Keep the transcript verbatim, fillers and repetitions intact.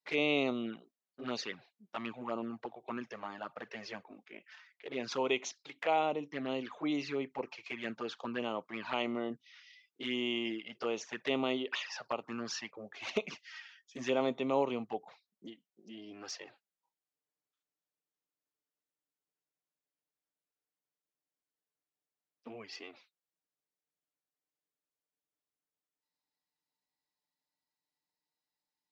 que, mm, no sé, también jugaron un poco con el tema de la pretensión, como que querían sobreexplicar el tema del juicio y por qué querían todos condenar a Oppenheimer y, y todo este tema y ah, esa parte no sé, como que sinceramente me aburrió un poco y, y no sé. Uy, sí.